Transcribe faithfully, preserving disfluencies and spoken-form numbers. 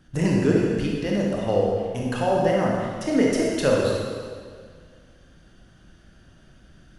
Then Goody peeped in at the hole and called down, "Timmy Tiptoes,